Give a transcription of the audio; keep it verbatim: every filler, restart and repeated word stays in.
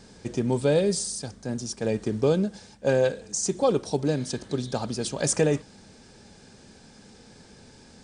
été mauvaise, certains disent qu'elle a été bonne. Euh, c'est quoi le problème, cette politique d'arabisation? Est-ce qu'elle a été